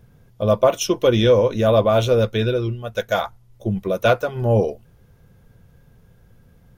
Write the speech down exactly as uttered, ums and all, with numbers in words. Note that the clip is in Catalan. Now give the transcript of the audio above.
A la part superior hi ha la base de pedra d'un matacà, completat amb maó.